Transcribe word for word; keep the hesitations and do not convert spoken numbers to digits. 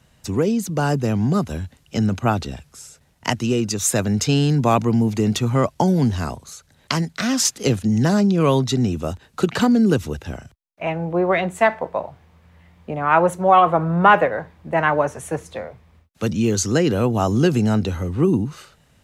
raised by their mother in the projects. At the age of seventeen, Barbara moved into her own house and asked if nine-year-old Geneva could come and live with her. And we were inseparable. You know, I was more of a mother than I was a sister. But years later, while living under her roof,